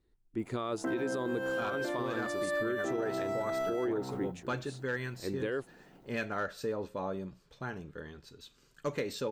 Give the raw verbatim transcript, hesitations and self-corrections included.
because it is on the confines uh, of spiritual and corporeal creatures, budget variance and, there, and our sales volume planning variances. Okay, so